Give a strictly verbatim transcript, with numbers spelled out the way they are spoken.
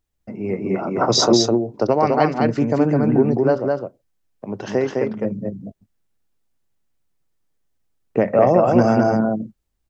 ي- ي- يحصلوه. انت طبعا عارف ان في كمان جون اتلغى. انت متخيل؟ كان كان كان- اه انا انا